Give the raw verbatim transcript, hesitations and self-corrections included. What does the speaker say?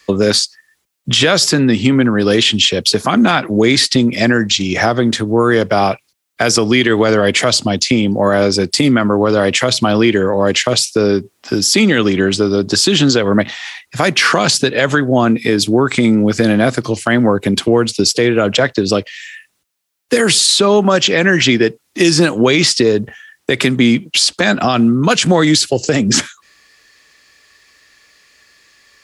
of this, just in the human relationships, if I'm not wasting energy having to worry about, as a leader, whether I trust my team, or as a team member, whether I trust my leader, or I trust the, the senior leaders or the decisions that were made, if I trust that everyone is working within an ethical framework and towards the stated objectives, like there's so much energy that isn't wasted that can be spent on much more useful things.